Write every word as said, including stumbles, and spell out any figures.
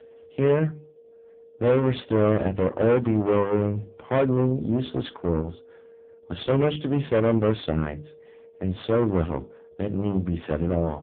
Here they were still at their old bewildering, pardoning, useless quarrels, with so much to be said on both sides, and so little that need be said at all.